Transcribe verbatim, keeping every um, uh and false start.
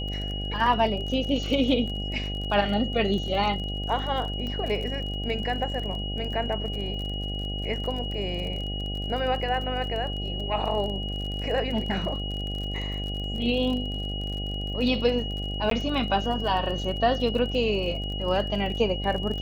Ah, vale, sí, sí, sí. Para no desperdiciar. Ajá, híjole, ese, me encanta hacerlo. Me encanta porque es como que no me va a quedar, no me va a quedar. Y wow, queda bien rico. Sí. Oye, pues a ver si me pasas las recetas. Yo creo que te voy a tener que dejar porque